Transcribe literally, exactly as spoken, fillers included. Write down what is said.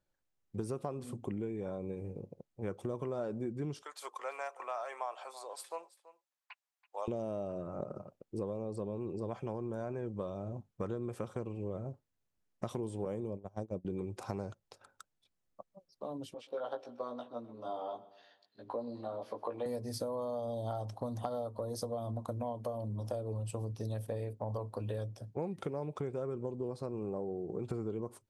بالذات عندي في الكلية يعني. هي كلها كلها دي, دي مشكلتي في الكلية، إن هي كلها قايمة على الحفظ أصلا. وأنا زمان زمان زي ما احنا قلنا يعني ب- بلم في آخر آخر أسبوعين ولا حاجة قبل الامتحانات. لا مش مشكلة، حتى بقى إن إحنا ن- نكون في الكلية دي سوا هتكون حاجة كويسة بقى. ممكن نقعد بقى ونتقابل ونشوف الدنيا فيها إيه في موضوع الكليات ده. ممكن اه ممكن نتقابل برضو مثلا لو انت تدريبك في